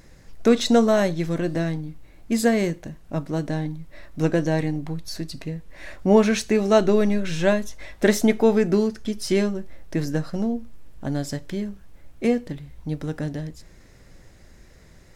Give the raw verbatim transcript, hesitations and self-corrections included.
Точно лай его рыдания, и за это обладание благодарен будь судьбе. Можешь ты в ладонях сжать тростниковой дудки тело, ты вздохнул, она запела, это ли не благодать?